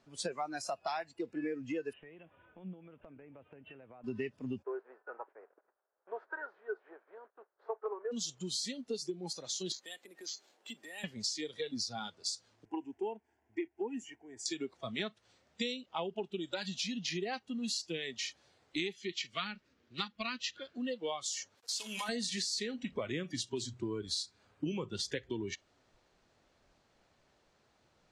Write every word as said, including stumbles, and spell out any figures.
Observar nessa tarde, que é o primeiro dia de feira, um número também bastante elevado de produtores visitando a feira. Nos três dias de evento, são pelo menos duzentas demonstrações técnicas que devem ser realizadas. O produtor, depois de conhecer o equipamento, tem a oportunidade de ir direto no estande e efetivar na prática o negócio. São mais de cento e quarenta expositores. Uma das tecnologias